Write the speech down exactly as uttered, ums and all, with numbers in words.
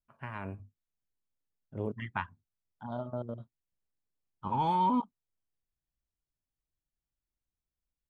อ่านรู้ได้ปะเอออ๋อ